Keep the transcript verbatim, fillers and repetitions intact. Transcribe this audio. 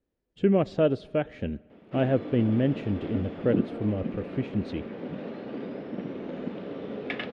To my satisfaction, I have been mentioned in the credits for my proficiency.